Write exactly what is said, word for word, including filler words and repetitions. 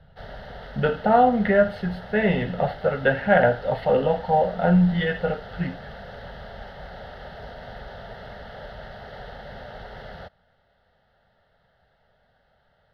The town gets its name after the head of a local Andeater creek.